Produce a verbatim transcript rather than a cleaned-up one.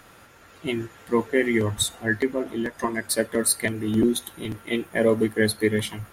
In prokaryotes, multiple electron acceptors can be used in anaerobic respiration.